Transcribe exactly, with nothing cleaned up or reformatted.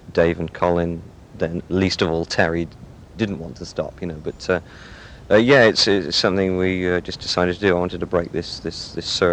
Dave and Colin, then least of all Terry, didn't want to stop, you know. But uh, uh, yeah, it's, it's something we uh, just decided to do. I wanted to break this this this circle.